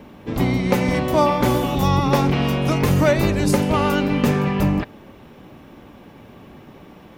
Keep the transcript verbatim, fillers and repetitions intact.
People are the greatest fun.